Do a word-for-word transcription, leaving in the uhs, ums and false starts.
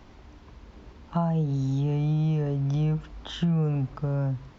ай яй яй девчонка